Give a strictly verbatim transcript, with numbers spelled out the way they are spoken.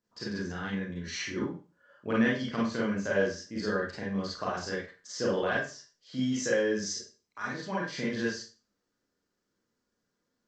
to design a new shoe. When Nike comes to him and says, these are our ten most classic silhouettes, he says, I just want to change this